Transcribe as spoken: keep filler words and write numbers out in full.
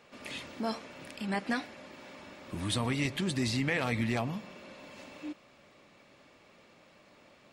Bon, et maintenant? Vous envoyez tous des emails régulièrement?